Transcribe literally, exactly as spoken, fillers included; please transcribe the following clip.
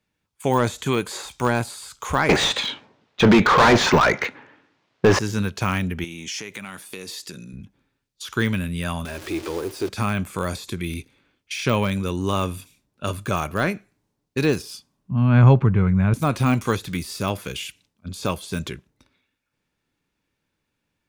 for us to express Christ, to be Christ-like. This isn't a time to be shaking our fist and screaming and yelling at people. It's a time for us to be showing the love of God, right? It is. Well, I hope we're doing that. It's not time for us to be selfish and self-centered.